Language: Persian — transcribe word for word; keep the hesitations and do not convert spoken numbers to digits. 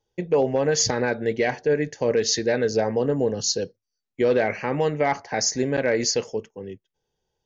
به عنوان سند نگه دارید تا رسیدن زمان مناسب یا در همان وقت تسلیم رئیس خود کنید.